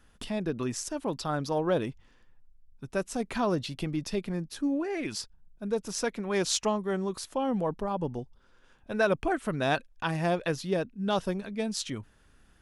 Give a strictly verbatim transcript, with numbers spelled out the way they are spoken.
candidly several times already, that that psychology can be taken in two ways, and that the second way is stronger and looks far more probable, and that apart from that, I have as yet nothing against you.